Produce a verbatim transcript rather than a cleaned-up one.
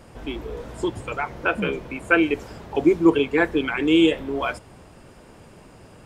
في صدفه بحته، فبيسلم او بيبلغ الجهات المعنيه انه